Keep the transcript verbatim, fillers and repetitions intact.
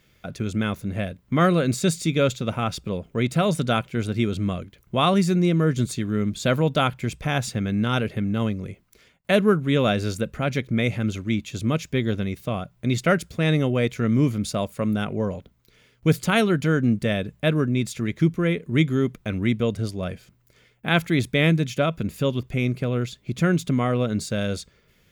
uh, to his mouth and head. Marla insists he goes to the hospital, where he tells the doctors that he was mugged. While he's in the emergency room, several doctors pass him and nod at him knowingly. Edward realizes that Project Mayhem's reach is much bigger than he thought, and he starts planning a way to remove himself from that world. With Tyler Durden dead, Edward needs to recuperate, regroup, and rebuild his life. After he's bandaged up and filled with painkillers, he turns to Marla and says,